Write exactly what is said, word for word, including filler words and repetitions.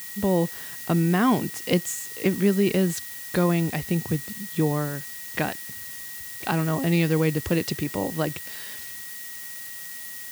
amount. It's it really is going, I think, with your gut. I don't know any other way to put it to people. Like,